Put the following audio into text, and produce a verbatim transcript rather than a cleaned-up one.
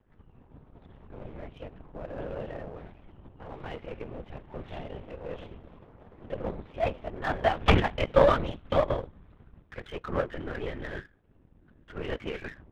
como me decía el jugador era, bueno, mi mamá decía que muchas cosas eran de ver, de pronunciar, y Fernanda, fíjate todo a mí, todo, ¿cachai? Como antes no había nada, sobre la tierra.